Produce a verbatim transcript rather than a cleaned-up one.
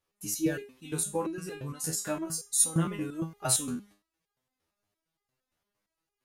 y los bordes de algunas escamas son a menudo azul.